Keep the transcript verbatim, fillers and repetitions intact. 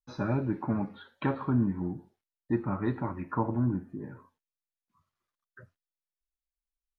La façade compte quatre niveaux, séparés par des cordons de pierre.